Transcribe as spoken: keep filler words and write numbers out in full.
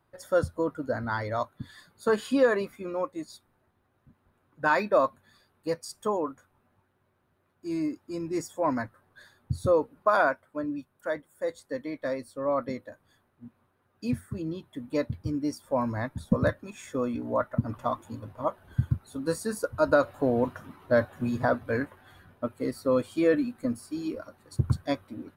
let's first go to the I D O C. So here, if you notice, the I D O C gets stored in, in this format. So, but when we try to fetch the data, it's raw data. If we need to get in this format, so let me show you what I'm talking about. So this is other code that we have built. Okay, so here you can see, I'll just activate